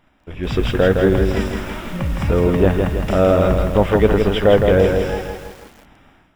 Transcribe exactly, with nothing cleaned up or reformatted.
with your subscribers. So yeah, uh, don't forget to subscribe, guys.